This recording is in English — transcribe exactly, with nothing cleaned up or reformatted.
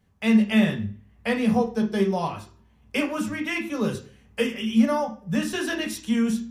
and end any hope that they lost. It was ridiculous. You know, this is an excuse